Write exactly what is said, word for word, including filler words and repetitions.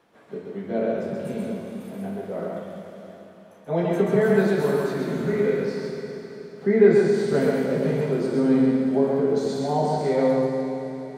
that we've got as a team in that regard. And when you compare this work to Frida's, Frida's strength, I think, was doing work that was small scale,